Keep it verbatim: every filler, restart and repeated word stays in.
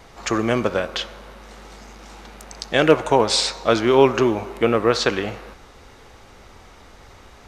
to remember that. And of course, as we all do universally,